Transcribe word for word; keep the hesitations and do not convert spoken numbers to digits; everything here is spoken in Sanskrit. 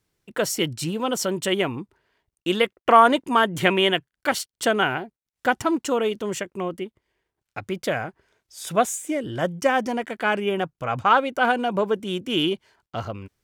एकस्य जीवनसञ्चयम् इलेक्ट्रानिक् माध्यमेन कश्चन कथं चोरयितुं शक्नोति, अपि च स्वस्य लज्जाजनककार्येण प्रभावितः न भवति इति अहं